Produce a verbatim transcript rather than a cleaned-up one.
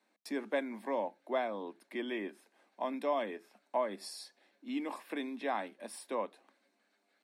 Sir Benfro gweld gilydd, ond oedd, oes, un o'ch ffrindiau ystod.